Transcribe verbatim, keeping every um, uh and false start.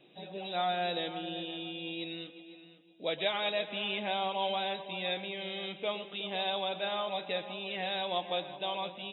العالمين وجعل فيها رواسي من فوقها وبارك فيها وقدر فيها